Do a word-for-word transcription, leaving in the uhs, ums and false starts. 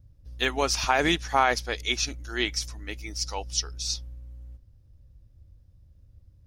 It was highly prized by ancient Greeks for making sculptures.